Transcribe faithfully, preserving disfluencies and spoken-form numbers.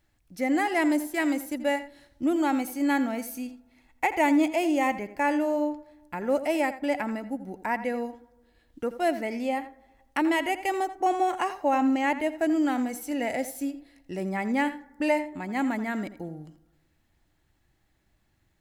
Jenalia ame sia ame si be nunɔamesi nanɔ esi, eɖanye eya ɖeka loo alo eya kple ame bubu aɖewo. Ɖoƒe evelia, ame aɖeke mekpɔ mɔ axɔ ame aɖe ƒe nunɔamesi le esi le nyanya kple manyamanya me o.